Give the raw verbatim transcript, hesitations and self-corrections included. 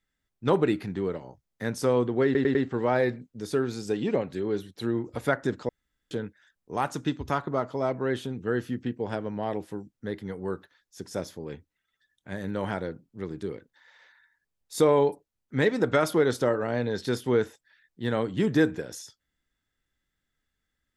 nobody can do it all. And so the way they provide the services that you don't do is through effective collaboration. Lots of people talk about collaboration. Very few people have a model for making it work successfully and know how to really do it. So maybe the best way to start, Ryan, is just with, you know, you did this.